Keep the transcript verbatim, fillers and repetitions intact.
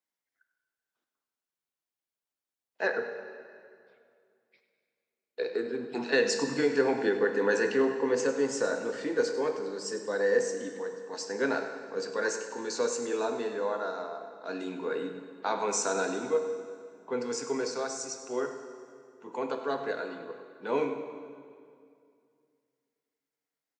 É, é, é, é, desculpa que eu interrompi, eu cortei, mas é que eu comecei a pensar, no fim das contas, você parece, e pode, posso estar enganado, mas você parece que começou a assimilar melhor a, a língua e avançar na língua quando você começou a se expor por conta própria à língua. Não,